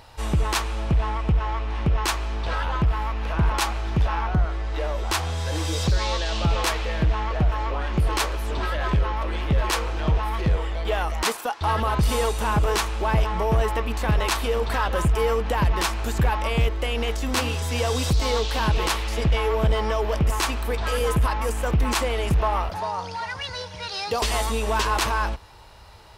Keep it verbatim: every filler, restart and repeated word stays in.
For all my pill poppers, white boys that be tryna kill coppers, ill doctors, prescribe everything that you need. See how we still copping shit, they wanna know what the secret is. Pop yourself three Xanax bars. Don't ask me why I pop.